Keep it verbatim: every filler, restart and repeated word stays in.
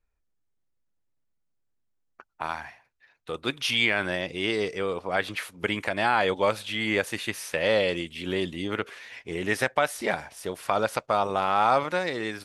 Ai, todo dia, né? E eu, a gente brinca, né? Ah, eu gosto de assistir série, de ler livro. Eles é passear. Se eu falo essa palavra, eles